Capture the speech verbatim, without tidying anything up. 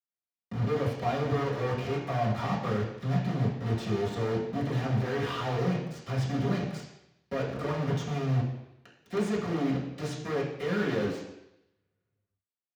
bit of fiber or um, copper connecting the two, so you can have very high links, high-speed links. But going between physically disparate areas